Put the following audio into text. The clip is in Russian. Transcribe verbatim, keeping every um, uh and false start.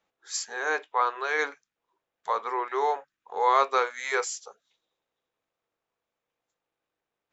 снять панель под рулем лада веста